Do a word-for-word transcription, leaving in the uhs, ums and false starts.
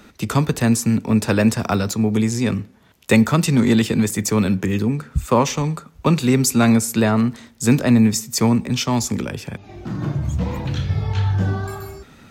die Kompetenzen und Talente aller zu mobilisieren. Denn kontinuierliche Investitionen in Bildung, Forschung und lebenslanges Lernen sind eine Investition in Chancengleichheit.